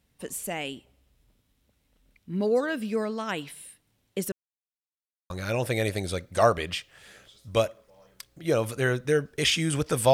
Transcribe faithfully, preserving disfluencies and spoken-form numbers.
say more of your life is a- I don't think anything's like garbage, but you know, there there are issues with the volume.